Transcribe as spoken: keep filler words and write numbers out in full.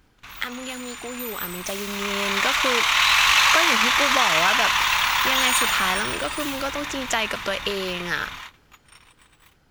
อ่ะมึงยังมีกูอยู่อ่ะมึงใจเย็นๆก็คือก็อย่างที่กูบอกว่าแบบยังไงสุดท้ายแล้วมันก็คือมึงก็ต้องจริงใจกับตัวเองอ่ะ